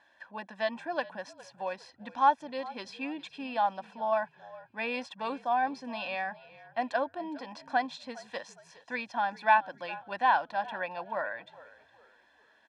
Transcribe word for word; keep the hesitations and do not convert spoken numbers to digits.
with the ventriloquist's voice, deposited his huge key on the floor, raised both arms in the air, and opened and clenched his fists three times rapidly without uttering a word.